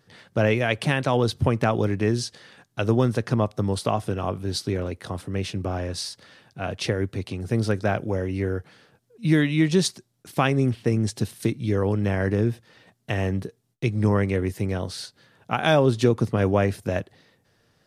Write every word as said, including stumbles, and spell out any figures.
but I, I can't always point out what it is. Uh, the ones that come up the most often, obviously, are like confirmation bias, uh, cherry picking, things like that, where you're you're you're just finding things to fit your own narrative and ignoring everything else. I, I always joke with my wife that